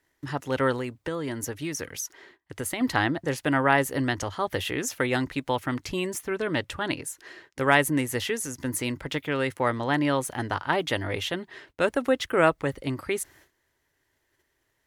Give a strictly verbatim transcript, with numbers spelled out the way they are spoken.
have literally billions of users. At the same time, there's been a rise in mental health issues for young people from teens through their mid-twenties. The rise in these issues has been seen particularly for millennials and the I generation, both of which grew up with increased